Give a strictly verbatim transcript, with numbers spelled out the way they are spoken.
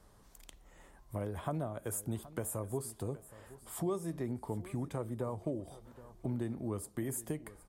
Weil Hannah es nicht besser wusste, fuhr sie den Computer wieder hoch, um den U S B-Stick